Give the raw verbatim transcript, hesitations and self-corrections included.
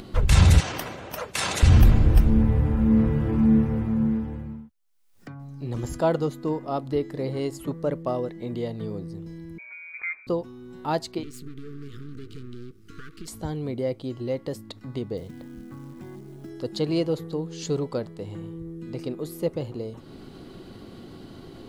नमस्कार दोस्तों, आप देख रहे हैं सुपर पावर इंडिया न्यूज़। तो आज के इस वीडियो में हम देखेंगे पाकिस्तान मीडिया की लेटेस्ट डिबेट। तो चलिए दोस्तों शुरू करते हैं, लेकिन उससे पहले